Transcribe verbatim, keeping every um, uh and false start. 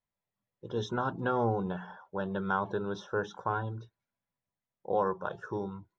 It is not known when the mountain was first climbed, or by whom.